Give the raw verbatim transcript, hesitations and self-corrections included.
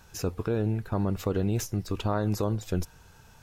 Dieser Brillen kann man vor der nächsten totalen Sonnenfinsternis